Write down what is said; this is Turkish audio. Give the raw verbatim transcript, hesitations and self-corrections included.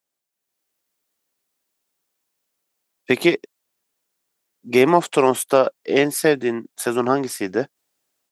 Peki Game of Thrones'ta en sevdiğin sezon hangisiydi?